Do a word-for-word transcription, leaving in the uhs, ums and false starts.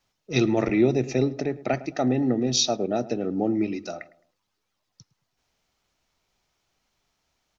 El morrió de feltre pràcticament només s'ha donat en el món militar.